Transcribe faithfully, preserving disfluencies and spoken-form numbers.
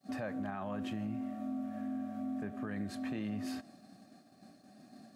technology that brings peace.